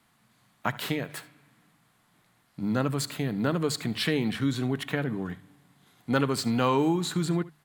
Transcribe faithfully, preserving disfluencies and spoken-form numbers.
I can't. None of us can. None of us can change who's in which category. None of us knows who's in which